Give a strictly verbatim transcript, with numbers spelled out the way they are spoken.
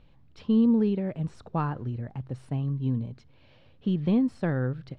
team leader and squad leader at the same unit. He then served